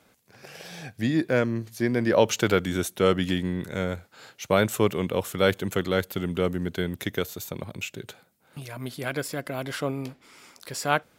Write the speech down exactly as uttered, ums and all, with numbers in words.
Wie ähm, sehen denn die Albstädter dieses Derby gegen äh, Schweinfurt und auch vielleicht im Vergleich zu dem Derby mit den Kickers, das dann noch ansteht? Ja, Michi hat es ja gerade schon gesagt.